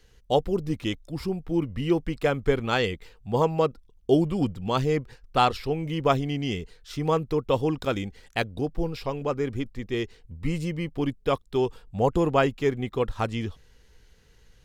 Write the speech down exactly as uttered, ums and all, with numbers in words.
অপরদিকে কুসুমপুর বিওপি ক্যাম্পের নায়েক মোহাম্মদ ঔদুদ মাহেব তার সঙ্গী বাহিনী নিয়ে সীমান্ত টহলকালীন এক গোপন সংবাদের ভিত্তিতে বিজিবি পরিত্যক্ত মোটরবাইকের নিকট হাজির